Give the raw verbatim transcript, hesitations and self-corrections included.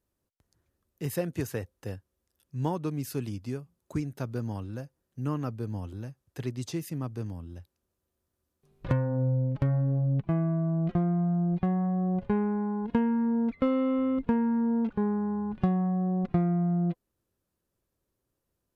Esempio sette. Modo misolidio, quinta bemolle, nona bemolle, tredicesima bemolle.